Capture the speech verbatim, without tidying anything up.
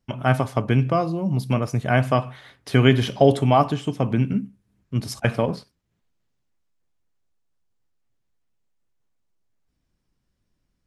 einfach verbindbar so? Muss man das nicht einfach theoretisch automatisch so verbinden? Und das reicht aus?